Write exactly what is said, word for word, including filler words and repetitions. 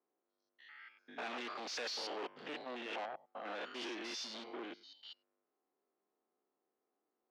L'armée française se prépondérant en la période décisive politique.